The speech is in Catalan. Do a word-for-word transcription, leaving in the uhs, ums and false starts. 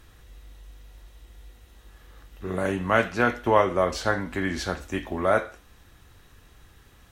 La imatge actual del Sant Crist articulat